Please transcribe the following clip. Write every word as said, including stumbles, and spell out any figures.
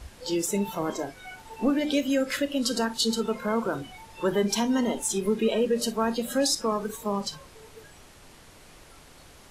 Using fodder. We will give you a quick introduction to the program. Within ten minutes, you will be able to write your first score with fodder.